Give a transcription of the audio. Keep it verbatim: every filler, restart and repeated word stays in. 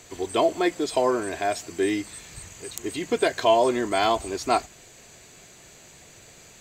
Well, don't make this harder than it has to be. If you put that caul in your mouth and it's not